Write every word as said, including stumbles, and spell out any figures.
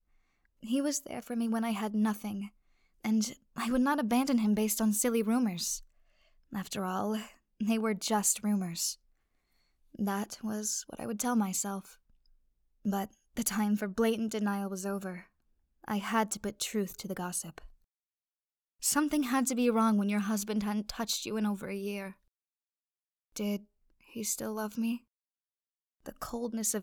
He was there for me when I had nothing, and I would not abandon him based on silly rumors. After all, they were just rumors. That was what I would tell myself. But the time for blatant denial was over. I had to put truth to the gossip. Something had to be wrong when your husband hadn't touched you in over a year. Did he still love me? The coldness of